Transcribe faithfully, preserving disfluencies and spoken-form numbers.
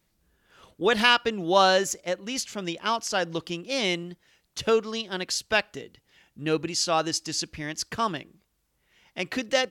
What happened was, at least from the outside looking in, totally unexpected. Nobody saw this disappearance coming. And could that